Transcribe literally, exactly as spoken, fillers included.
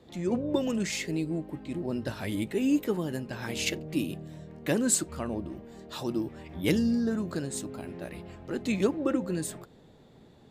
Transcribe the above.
ಪ್ರತಿಯೊಬ್ಬ ಮನುಷ್ಯನಿಗೂ ಕೊಟ್ಟಿರುವಂತಹ ಏಕೈಕವಾದಂತಹ ಶಕ್ತಿ ಕನಸು ಕಾಣೋದು. ಹೌದು, ಎಲ್ಲರೂ ಕನಸು ಕಾಣ್ತಾರೆ, ಪ್ರತಿಯೊಬ್ಬರೂ ಕನಸು